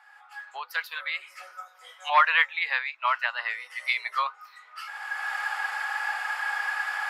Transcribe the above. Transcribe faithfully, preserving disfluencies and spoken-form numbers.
both sets will be moderately heavy, not ज़्यादा heavy, क्योंकि मेरे को